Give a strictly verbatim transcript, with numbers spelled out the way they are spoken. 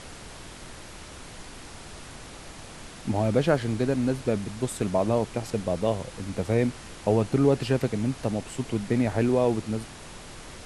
ما هو يا باشا عشان كده الناس بقت بتبص لبعضها وبتحسب بعضها، انت فاهم. هو طول الوقت شايفك ان انت مبسوط والدنيا حلوه وبتنزل.